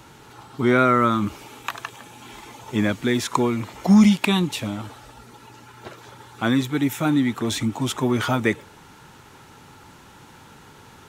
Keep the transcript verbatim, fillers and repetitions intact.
We are um, in a place called Curicancha, and it's very funny because in Cusco we have the